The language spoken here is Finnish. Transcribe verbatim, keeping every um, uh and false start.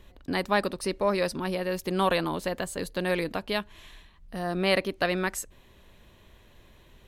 Näitä vaikutuksia Pohjoismaihin ja tietysti Norja nousee tässä just ton öljyn takia merkittävimmäksi.